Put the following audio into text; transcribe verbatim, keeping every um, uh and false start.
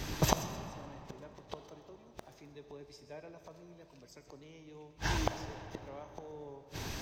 por todo el territorio a fin de poder visitar a la familia, conversar con ellos, hacer este trabajo